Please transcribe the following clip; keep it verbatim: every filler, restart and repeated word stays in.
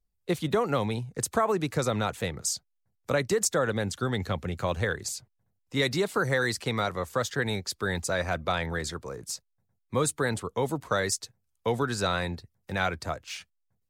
If you don't know me, it's probably because I'm not famous. But I did start a men's grooming company called Harry's. The idea for Harry's came out of a frustrating experience I had buying razor blades. Most brands were overpriced, overdesigned, and out of touch.